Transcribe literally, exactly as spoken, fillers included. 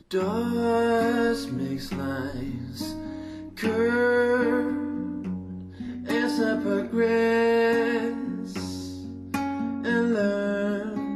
Dust makes lines curve as I progress and learn.